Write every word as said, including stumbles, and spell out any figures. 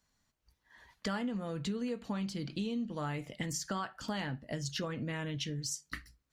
Dynamo duly appointed Ian Blythe and Scott Clamp as joint managers.